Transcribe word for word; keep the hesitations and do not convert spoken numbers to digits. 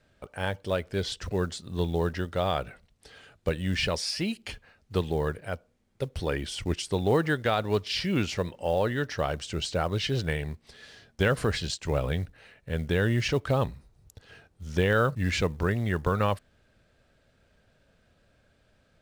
act like this towards the Lord your God, but you shall seek the Lord at the place which the Lord your God will choose from all your tribes to establish his name, there for his dwelling, and there you shall come. There you shall bring your burnt offering